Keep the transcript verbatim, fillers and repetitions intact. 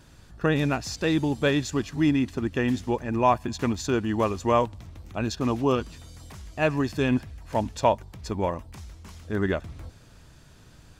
creating that stable base which we need for the games, but in life it's going to serve you well as well, and it's going to work everything from top to bottom. Here we go.